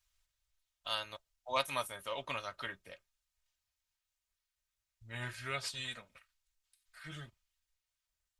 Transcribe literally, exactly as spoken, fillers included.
あの、ごがつ末のやつは奥野さん来るって。珍しいの。来る。